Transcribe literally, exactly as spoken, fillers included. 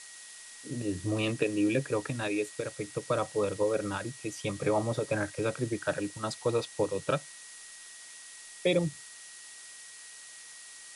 Es muy entendible, creo que nadie es perfecto para poder gobernar y que siempre vamos a tener que sacrificar algunas cosas por otras, pero